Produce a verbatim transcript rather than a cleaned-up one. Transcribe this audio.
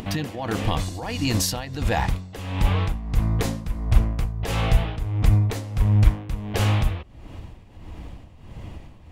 tint water pump right inside the vac.